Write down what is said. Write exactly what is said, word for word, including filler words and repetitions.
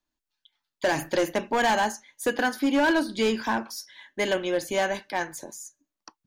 Tras tres temporadas, se transfirió a los Jayhawks de la Universidad de Kansas.